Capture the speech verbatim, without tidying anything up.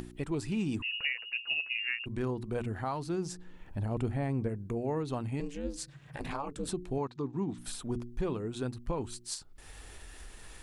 It was he who to build better houses, and how to hang their doors on hinges, and how to support the roofs with pillars and posts.